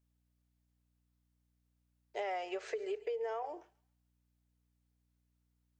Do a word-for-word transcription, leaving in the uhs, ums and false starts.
É, e o Felipe não...